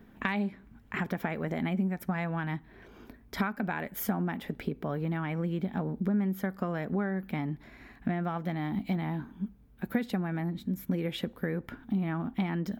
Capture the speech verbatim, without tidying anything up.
I have to fight with it. And I think that's why I want to talk about it so much with people. You know, I lead a women's circle at work, and I'm involved in a in a, a Christian women's leadership group, you know, and